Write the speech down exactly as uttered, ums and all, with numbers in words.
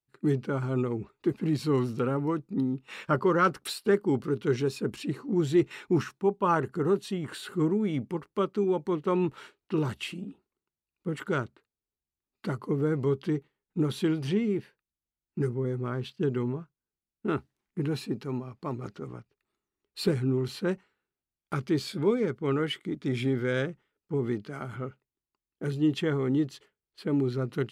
vytáhnou. Ty prý jsou zdravotní, akorát k vzteku, protože se při chůzi už po pár krocích schrují pod patu a potom tlačí. Počkat, takové boty nosil dřív, nebo je má ještě doma? Hm, kdo si to má pamatovat? Sehnul se a ty svoje ponožky, ty živé, povytáhl. A z ničeho nic se mu zatočil